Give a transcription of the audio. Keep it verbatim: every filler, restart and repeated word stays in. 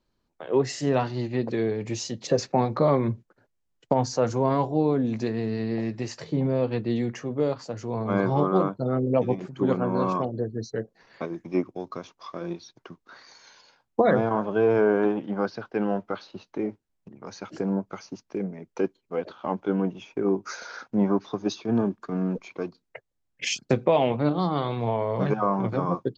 Aussi, l'arrivée de, du site chess point com, je pense que ça joue un rôle des, des streamers et des youtubeurs, ça joue un Ouais, grand rôle voilà. quand même, la Et les tournois repopularisation des échecs. avec des gros cash prize et tout. Ouais, Ouais, en vrai, euh, il va certainement persister. Il va certainement persister, mais peut-être qu'il va être un peu modifié au niveau professionnel, comme tu l'as dit. je sais pas, on verra, hein, On moi. verra, on On verra verra. peut-être.